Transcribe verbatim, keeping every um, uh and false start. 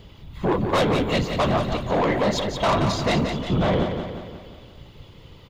Woodbury is one of the oldest towns in England.